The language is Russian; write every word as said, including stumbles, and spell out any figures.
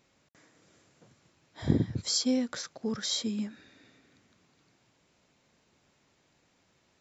все экскурсии